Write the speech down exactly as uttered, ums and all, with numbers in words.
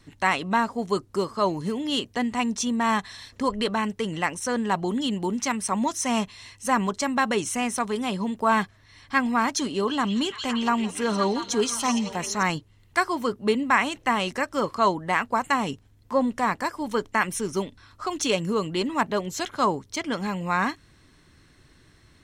tại ba khu vực cửa khẩu hữu nghị Tân Thanh Chi Ma thuộc địa bàn tỉnh Lạng Sơn là bốn nghìn bốn trăm sáu mươi mốt xe, giảm một trăm ba mươi bảy xe so với ngày hôm qua. Hàng hóa chủ yếu là mít, thanh long, dưa hấu, chuối xanh và xoài. Các khu vực bến bãi tại các cửa khẩu đã quá tải, gồm cả các khu vực tạm sử dụng, không chỉ ảnh hưởng đến hoạt động xuất khẩu, chất lượng hàng hóa,